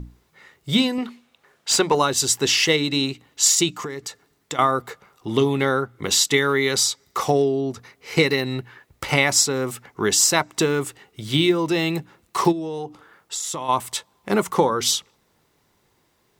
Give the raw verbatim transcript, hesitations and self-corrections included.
Yin symbolizes the shady, secret, dark, lunar, mysterious, cold, hidden, passive, receptive, yielding, cool, soft, and of course,